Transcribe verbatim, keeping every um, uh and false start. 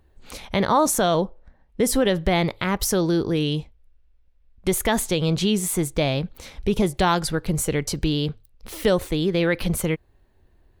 And also, this would have been absolutely disgusting in Jesus' day because dogs were considered to be filthy. They were considered